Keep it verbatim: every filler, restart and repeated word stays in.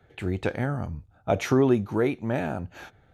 victory to Aram, a truly great man